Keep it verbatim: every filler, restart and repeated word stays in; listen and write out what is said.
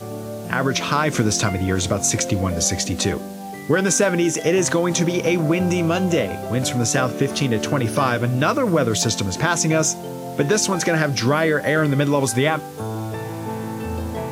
Average high for this time of the year is about sixty-one to sixty-two. We're in the seventies. It is going to be a windy Monday. Winds from the south fifteen to twenty-five. Another weather system is passing us, but this one's going to have drier air in the mid-levels of the atmosphere.